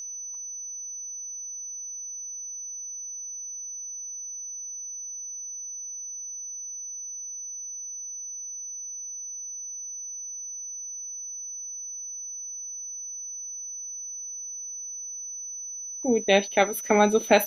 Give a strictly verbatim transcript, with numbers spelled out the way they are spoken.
Gut, ja, ich glaube, das kann man so festhalten.